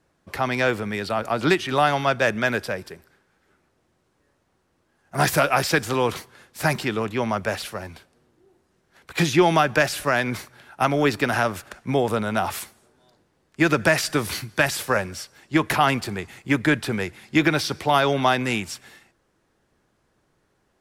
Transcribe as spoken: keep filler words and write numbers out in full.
coming over me as I, I was literally lying on my bed meditating. And I, thought, I said to the Lord, thank you, Lord, you're my best friend. Because you're my best friend, I'm always going to have more than enough. You're the best of best friends. You're kind to me. You're good to me. You're going to supply all my needs.